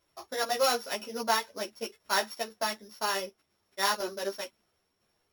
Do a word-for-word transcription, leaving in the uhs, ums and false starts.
I'll put on my gloves. I can go back, like, take five steps back inside, grab him, but it's like,